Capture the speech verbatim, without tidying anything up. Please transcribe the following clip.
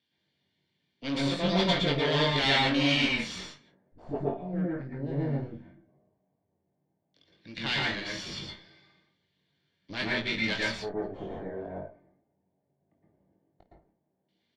insomma c'è pianist, and kindness might be desperate.